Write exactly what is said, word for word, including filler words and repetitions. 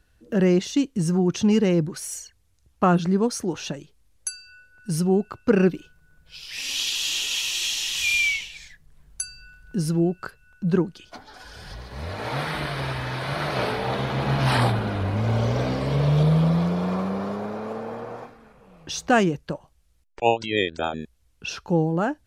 Reši zvučni rebus. Pažljivo slušaj. Zvuk prvi. Zvuk drugi. Šta je to? Pod jedan. Škola